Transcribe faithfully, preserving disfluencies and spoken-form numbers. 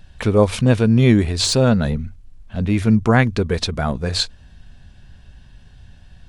Kladov never knew his surname, and even bragged a bit about this.